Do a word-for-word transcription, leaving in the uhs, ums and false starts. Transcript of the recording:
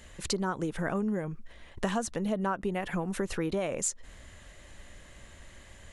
did not leave her own room. The husband had not been at home for three days.